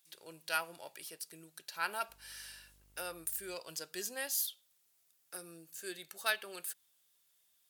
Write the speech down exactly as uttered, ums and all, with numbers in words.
und darum, ob ich jetzt genug getan habe ähm, für unser Business, ähm, für die Buchhaltung und für